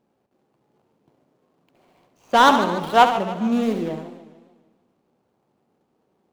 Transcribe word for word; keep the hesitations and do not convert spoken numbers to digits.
Самый ужасный в мире!